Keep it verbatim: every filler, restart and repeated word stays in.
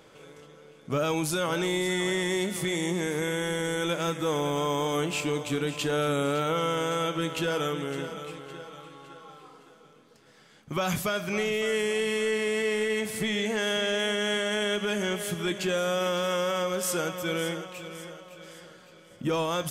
فأوزعني فيه لأدعو شكرك بكرمك واحفظني فيها بحفظك وسترك يا